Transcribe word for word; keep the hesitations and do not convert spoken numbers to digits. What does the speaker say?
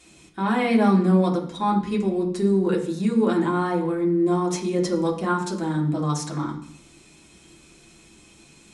I don't know what the pond people would do if you and I were not here to look after them, Belostoma.